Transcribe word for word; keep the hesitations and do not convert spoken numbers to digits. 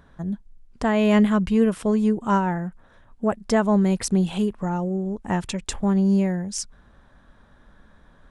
Diane, how beautiful you are. What devil makes me hate Raoul after twenty years?